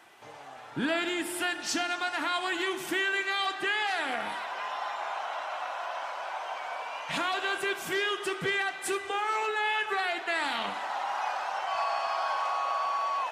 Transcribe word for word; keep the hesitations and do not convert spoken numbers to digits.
Ladies and gentlemen, how are you feeling out there? How does it feel to be at Tomorrowland right now?